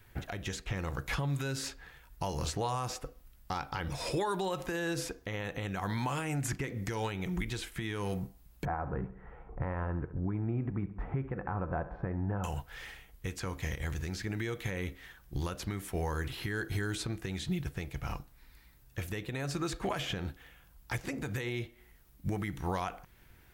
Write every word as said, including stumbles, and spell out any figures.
I just can't overcome this. All is lost. I, I'm horrible at this. And, and our minds get going and we just feel badly. And we need to be taken out of that to say, no, it's okay. Everything's going to be okay. Let's move forward. Here, here are some things you need to think about. If they can answer this question, I think that they will be brought